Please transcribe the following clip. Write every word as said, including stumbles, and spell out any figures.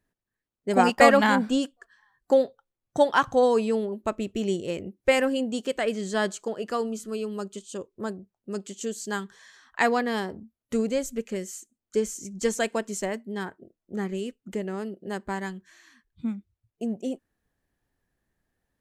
'Di Kung ba? ikaw Pero na. hindi kung kung ako yung papipiliin, pero hindi kita i-judge kung ikaw mismo yung magchu mag magchu-choose ng I wanna do this because this, just like what you said, na na rape, ganon, na parang Hmm. in, in,